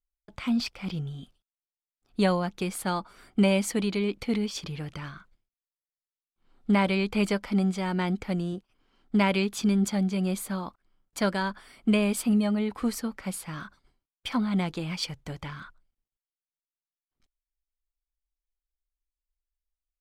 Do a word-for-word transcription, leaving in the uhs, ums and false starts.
탄식하리니 여호와께서 내 소리를 들으시리로다. 나를 대적하는 자 많더니 나를 치는 전쟁에서 저가 내 생명을 구속하사 평안하게 하셨도다.